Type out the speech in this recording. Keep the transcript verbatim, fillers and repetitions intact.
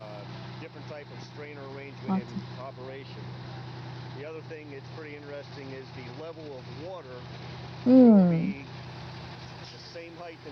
different type of strainer arrangement in operation. The other thing that's pretty interesting is the level of water mm. will be the same height